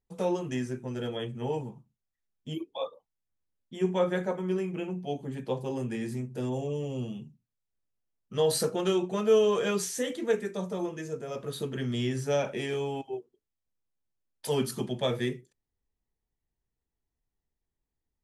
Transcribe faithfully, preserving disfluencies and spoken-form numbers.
Holandesa quando era mais novo. E, o pa- e o pavê acaba me lembrando um pouco de torta holandesa. Então, nossa, quando eu, quando eu, eu sei que vai ter torta holandesa dela para sobremesa, eu. Oh, desculpa, o pavê.